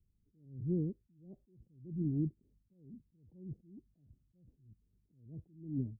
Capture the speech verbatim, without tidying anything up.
Aleshores, hi ha el detingut Pau Proconsul Espòsit, que el va condemnar